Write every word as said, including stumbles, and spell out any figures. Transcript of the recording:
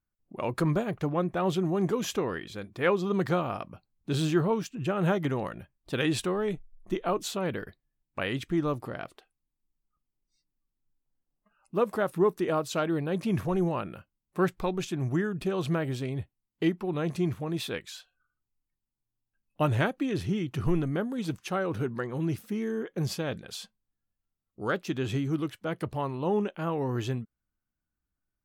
Welcome back to one thousand one Ghost Stories and Tales of the Macabre. This is your host, John Hagedorn. Today's story, The Outsider, by H P Lovecraft. Lovecraft wrote The Outsider in nineteen twenty-one, first published in Weird Tales magazine, April nineteen twenty-six. Unhappy is he to whom the memories of childhood bring only fear and sadness. Wretched is he who looks back upon lone hours in